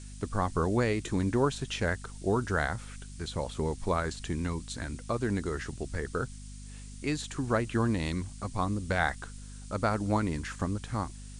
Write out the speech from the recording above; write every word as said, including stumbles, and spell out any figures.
The proper way to endorse a check or draft, this also applies to notes and other negotiable paper, is to write your name upon the back about one inch from the top.